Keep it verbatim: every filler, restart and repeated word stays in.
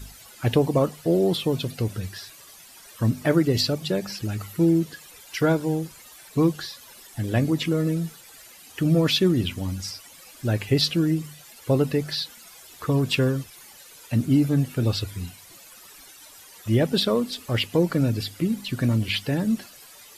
I talk about all sorts of topics, from everyday subjects like food, travel, books, and language learning, to more serious ones like history, politics, culture, and even philosophy. The episodes are spoken at a speed you can understand